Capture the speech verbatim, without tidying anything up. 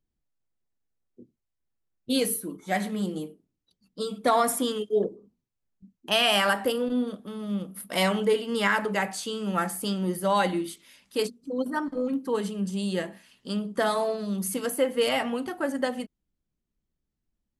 Isso, Jasmine. Então, assim, o- é, ela tem um, um, é um delineado gatinho, assim, nos olhos, que a gente usa muito hoje em dia. Então, se você vê, é muita coisa da vida.